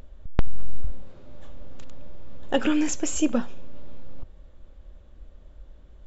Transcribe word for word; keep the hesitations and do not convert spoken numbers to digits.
огромное спасибо